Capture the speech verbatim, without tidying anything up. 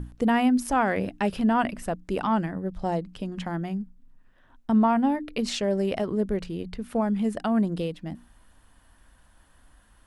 "Then I am sorry I cannot accept the honor," replied King Charming. "A monarch is surely at liberty to form his own engagement."